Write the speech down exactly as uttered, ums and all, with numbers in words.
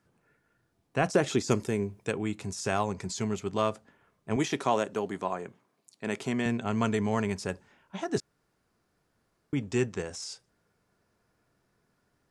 That's actually something that we can sell and consumers would love, and we should call that Dolby Volume. And I came in on Monday morning and said, I had this, we did this